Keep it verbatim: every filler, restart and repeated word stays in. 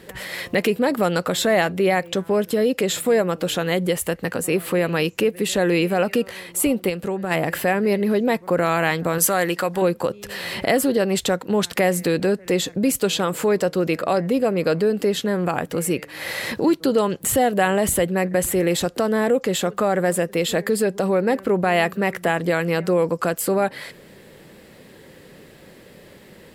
Nekik megvannak a saját diákcsoportjaik, és folyamatosan egyeztetnek az évfolyamaik képviselőivel, akik szintén próbálják felmérni, hogy mekkora arányban zajlik a bolykott. Ez ugyanis csak most kezdődött, és biztosan folytatódik addig, amíg a döntés nem változik. Úgy tudom, szerdán lesz egy megbeszélés a tanárok és a kar vezetése között, ahol megpróbálják megtárgyalni a dolgokat, szóval